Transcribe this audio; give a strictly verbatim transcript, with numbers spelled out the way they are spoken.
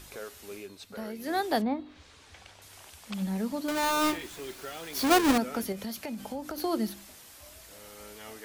大豆なんだね。なるほどな。島の落花生確かに高価そうです。